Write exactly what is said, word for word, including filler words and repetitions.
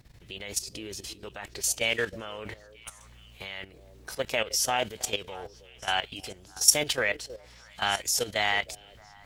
it'd be nice to do is if you go back to standard mode and click outside the table, uh, you can center it uh, so that